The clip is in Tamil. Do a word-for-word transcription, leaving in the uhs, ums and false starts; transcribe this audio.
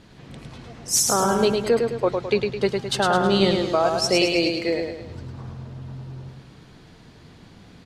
சாணிக்குப் பொட்டிட்டுச் சாமி என்பார் செய்கைக்கு